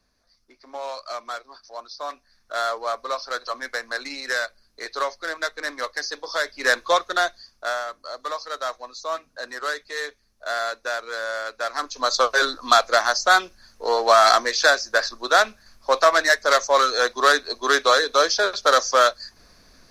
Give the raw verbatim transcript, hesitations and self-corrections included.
که ما مردم افغانستان و بالاخره جامعه بین‌المللی را اعتراف کنیم نکنیم یا کسی بخواد که را انکار کنه، بالاخره در افغانستان نیروهایی که در در همچون مسائل مطرح هستند و همیشه از داخل بودن، خب طبعا یک طرف گروه گروه داعش است، طرف